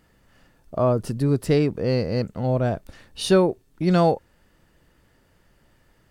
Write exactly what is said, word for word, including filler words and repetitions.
uh, to do a tape and, and all that. So, you know,